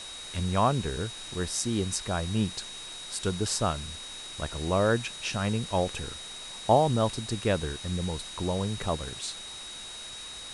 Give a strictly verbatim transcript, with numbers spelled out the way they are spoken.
And yonder, where sea and sky meet, stood the sun, like a large, shining altar, all melted together in the most glowing colors.